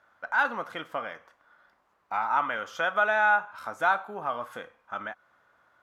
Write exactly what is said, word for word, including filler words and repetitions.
ואז הוא מתחיל לפרט. העם היושב עליה, החזק הוא הרפה.